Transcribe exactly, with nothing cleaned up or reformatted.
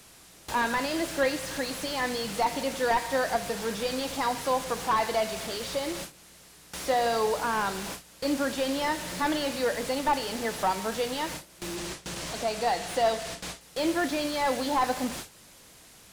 Uh, my name is Grace Creasy. I'm the Executive Director of the Virginia Council for Private Education. So um, in Virginia, how many of you are, is anybody in here from Virginia? Okay, good. So in Virginia, we have a